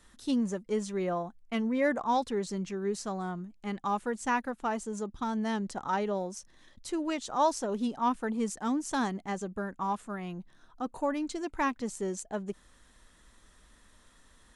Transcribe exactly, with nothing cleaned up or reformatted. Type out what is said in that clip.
kings of Israel, and reared altars in Jerusalem, and offered sacrifices upon them to idols, to which also he offered his own son as a burnt offering, according to the practices of the